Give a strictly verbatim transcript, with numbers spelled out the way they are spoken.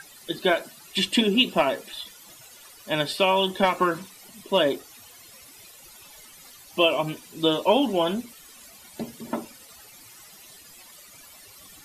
it's got just two heat pipes and a solid copper plate. But on the old one,